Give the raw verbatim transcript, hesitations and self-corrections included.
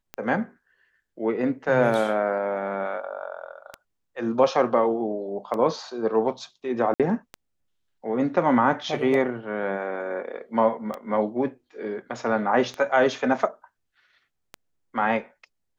تمام. وانت ماشي. البشر بقوا خلاص، الروبوتس بتقضي عليها، وانت ما معكش حلو ده. غير آه، مو- موجود، آه، مثلا عايش عايش في نفق معاك.